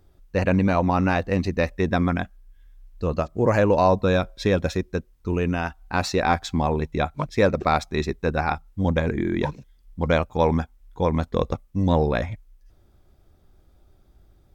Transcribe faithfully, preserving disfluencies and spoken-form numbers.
tehdä nimenomaan näin, että ensin tehtiin tämmöinen tuota, urheiluauto ja sieltä sitten tuli nämä S- ja X-mallit ja sieltä päästiin sitten tähän Model Y ja Model kolme, kolme tuota, malleihin.